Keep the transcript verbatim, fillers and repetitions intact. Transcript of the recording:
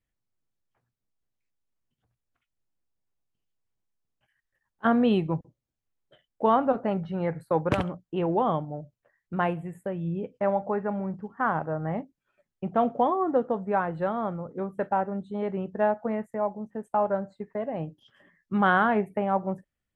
Amigo, quando eu tenho dinheiro sobrando, eu amo, mas isso aí é uma coisa muito rara, né? Então, quando eu estou viajando, eu separo um dinheirinho para conhecer alguns restaurantes diferentes. Mas tem alguns